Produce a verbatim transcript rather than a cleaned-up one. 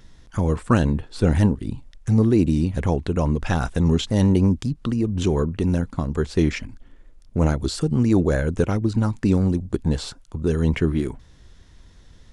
Our friend, Sir Henry, and the lady had halted on the path and were standing deeply absorbed in their conversation, when I was suddenly aware that I was not the only witness of their interview.